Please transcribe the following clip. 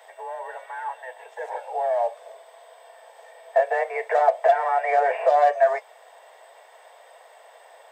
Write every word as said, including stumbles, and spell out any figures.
You go over the mountain, it's a different world. And then you drop down on the other side and everything.